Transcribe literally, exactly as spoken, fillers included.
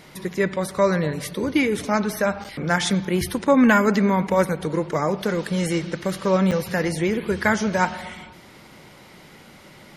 Perspektive postkolonijalnih studija i u skladu sa našim pristupom navodimo poznatu grupu autora u knjizi The Postcolonial Studies Reader koji kažu da